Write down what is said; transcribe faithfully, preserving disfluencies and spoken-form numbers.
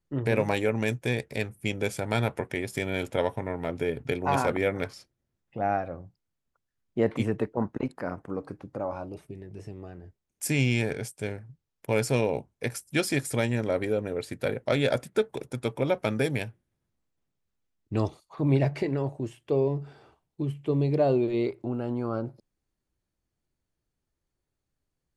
pero Ujú. mayormente en fin de semana, porque ellos tienen el trabajo normal de, de lunes a Ah, viernes. claro. Y a ti Y se te complica por lo que tú trabajas los fines de semana. sí, este, por eso ex- yo sí extraño la vida universitaria. Oye, ¿a ti te, te tocó la pandemia? No, mira que no, justo, justo me gradué un año antes